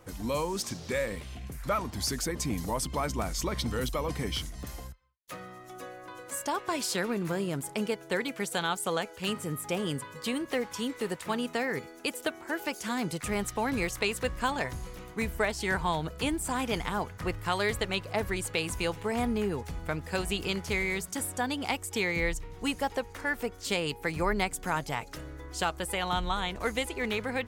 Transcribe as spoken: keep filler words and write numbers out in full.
at Lowe's today. Valid through six eighteen while supplies last. Selection varies by location. Stop by Sherwin-Williams and get thirty percent off select paints and stains June thirteenth through the twenty-third. It's the perfect time to transform your space with color. Refresh your home inside and out with colors that make every space feel brand new. From cozy interiors to stunning exteriors, we've got the perfect shade for your next project. Shop the sale online or visit your neighborhood